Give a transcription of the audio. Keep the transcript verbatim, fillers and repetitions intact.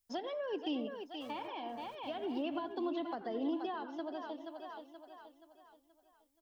जलन हुई थी है? यार ये बात तो मुझे पता ही नहीं थी, आपसे पता चल।